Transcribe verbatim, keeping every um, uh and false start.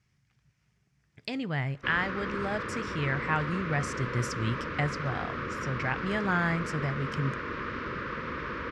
Anyway, I would love to hear how you rested this week as well. So drop me a line so that we can